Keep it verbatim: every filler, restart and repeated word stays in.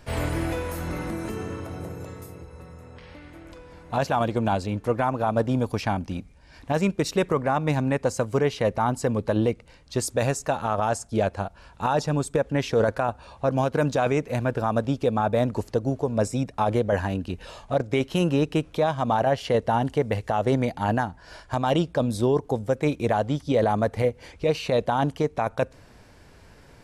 अस्सलाम वालेकुम नाज़रीन, प्रोग्राम गामदी में खुश आमदीद। नाज़रीन, पिछले प्रोग्राम में हमने तसव्वुर शैतान से मुतल्लिक जिस बहस का आगाज़ किया था, आज हम उस पर अपने शुरका और मोहतरम जावेद अहमद गामदी के माबैन गुफ्तगू को मज़ीद आगे बढ़ाएंगे और देखेंगे कि क्या हमारा शैतान के बहकावे में आना हमारी कमज़ोर क़ुव्वत इरादी की अलामत है या शैतान के ताकत